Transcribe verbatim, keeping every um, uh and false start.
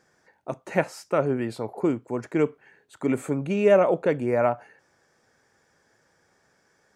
att testa hur vi som sjukvårdsgrupp skulle fungera och agera